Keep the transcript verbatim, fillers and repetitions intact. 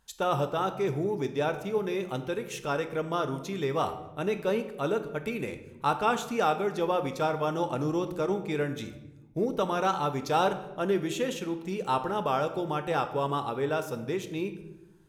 તા હતા કે હું વિદ્યાર્થીઓને અંતરિક્ષ કાર્યક્રમમાં રુચિ લેવા અને કંઈક અલગ હટીને આકાશથી આગળ જવા વિચારવાનો અનુરોધ કરું કિરણજી. હું તમારા આ વિચાર અને વિશેષ રૂપથી આપણા બાળકો માટે આપવામાં આવેલા સંદેશની